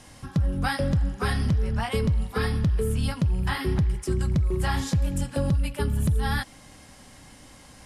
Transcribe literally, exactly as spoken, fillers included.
Run, run, run, everybody move, run. Let me see you move, and rock it to the groove. Shake it to the moon becomes the sun.